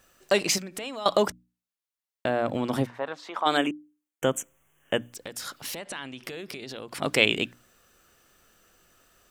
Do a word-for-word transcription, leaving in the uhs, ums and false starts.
Ik zit meteen wel ook... Uh, om het nog even verder te psychoanalyse... dat het, het vette aan die keuken is ook van... Oké, okay, ik...